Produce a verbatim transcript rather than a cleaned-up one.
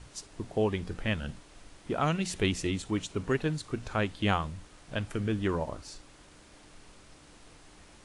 according to Pennant, the only species which the Britons could take young and familiarise.